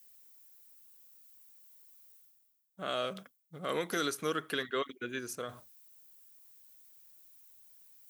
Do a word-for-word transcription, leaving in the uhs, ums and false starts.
آه. آه، ممكن السنوركلينج هو اللذيذ الصراحة.